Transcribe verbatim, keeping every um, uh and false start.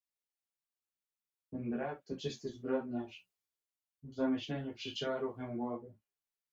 "Ten brak to czysty zbrodniarz!" W zamyśleniu przyczyła ruchem głowy.